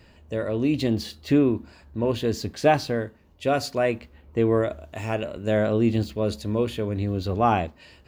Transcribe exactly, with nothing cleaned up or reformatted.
their allegiance to Moshe's successor, just like they were had their allegiance was to Moshe when he was alive.